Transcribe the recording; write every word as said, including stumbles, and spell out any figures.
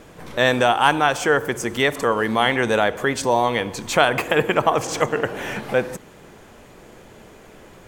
And uh, I'm not sure if it's a gift or a reminder that I preach long and to try to get it off shorter. But